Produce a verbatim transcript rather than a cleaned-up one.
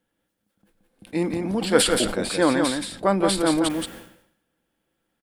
En, en muchas ocasiones, cuando estamos